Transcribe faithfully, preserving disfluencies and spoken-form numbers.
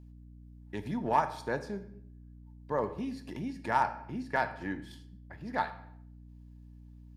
if you watch Stetson, bro, he's he's got he's got juice. He's got